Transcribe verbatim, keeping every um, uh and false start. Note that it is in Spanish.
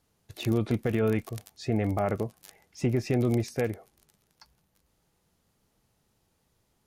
Los archivos del periódico, sin embargo, sigue siendo un misterio.